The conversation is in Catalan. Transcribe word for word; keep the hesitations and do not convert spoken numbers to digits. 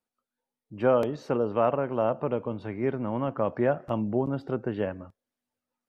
Joyce se les va arreglar per aconseguir-ne una còpia amb un estratagema.